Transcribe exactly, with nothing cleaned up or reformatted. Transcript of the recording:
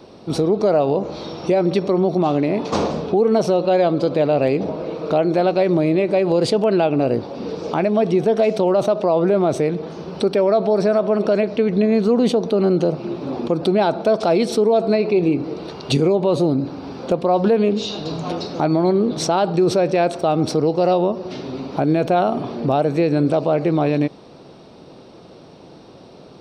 सुरू करावं ही आमची प्रमुख मागणी आहे. पूर्ण सहकार्य आमचं त्याला राहील, कारण त्याला काही महिने काही वर्ष पण लागणार आहेत. आणि मग जिथं काही थोडासा प्रॉब्लेम असेल तो तेवढा पोर्शन आपण कनेक्टिव्हिटीने जोडू शकतो नंतर. पण तुम्ही आत्ता काहीच सुरुवात नाही केली झिरोपासून तर प्रॉब्लेम येईल. आणि म्हणून सात दिवसाच्या आत काम सुरू करावं, अन्यथा भारतीय जनता पार्टी माझ्या